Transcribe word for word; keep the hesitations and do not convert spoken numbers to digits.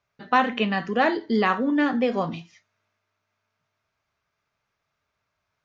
Parque Natural Laguna de Gómez.